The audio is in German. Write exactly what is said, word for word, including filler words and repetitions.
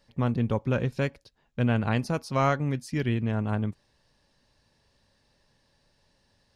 man den Doppler-Effekt, wenn ein Einsatzwagen mit Sirene an einem